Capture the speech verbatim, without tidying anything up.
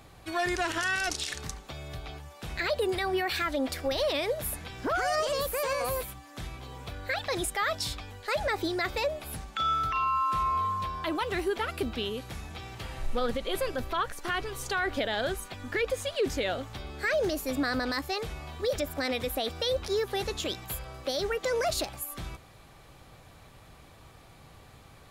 Ready to hatch! I didn't know we were having twins. Hi, Hi, Bunny-Scotch. Hi, Muffy Muffins. I wonder who that could be. Well, if it isn't the Fox Pageant star kiddos, great to see you two. Hi, Missus Mama Muffin. We just wanted to say thank you for the treats. They were delicious.